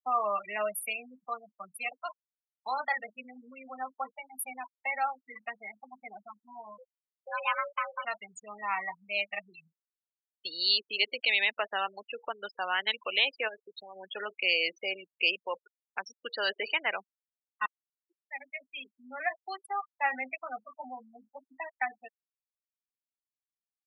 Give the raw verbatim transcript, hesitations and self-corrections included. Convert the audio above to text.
por lo escénico, los conciertos, o tal vez tienen muy buena puesta en escena, pero las canciones como que no son como, no llaman tanto la atención a las letras. Y... Sí, fíjate que a mí me pasaba mucho cuando estaba en el colegio, escuchaba mucho lo que es el K-pop. ¿Has escuchado ese género? Ah, claro que sí, no lo escucho, realmente conozco como muy poquitas canciones.